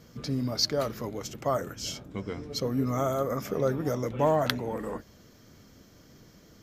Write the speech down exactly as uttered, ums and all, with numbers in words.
The team I scouted for was the Pirates. Okay. So, you know, I, I feel like we got a little bond going on.